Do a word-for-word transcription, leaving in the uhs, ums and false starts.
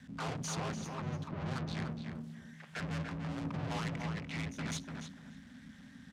outside from towards you, and then it will like like Jesus.